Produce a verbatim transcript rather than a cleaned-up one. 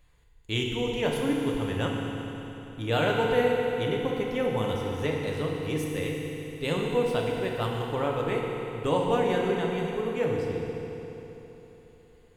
এইটো অতি আচৰিত কথা মেডাম। ইয়াৰ আগতে এনেকুৱা কেতিয়াও হোৱা নাছিল যে এজন গেষ্টে তেওঁলোকৰ চাবিটোৱে কাম নকৰাৰ বাবে দহ বাৰ ইয়ালৈ নামি আহিবলগীয়া হৈছিল।